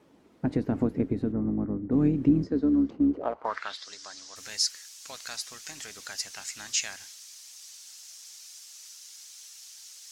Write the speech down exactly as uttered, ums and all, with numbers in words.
Acesta a fost episodul numărul doi din sezonul cinci al podcastului Banii Vorbesc, podcastul pentru educația ta financiară.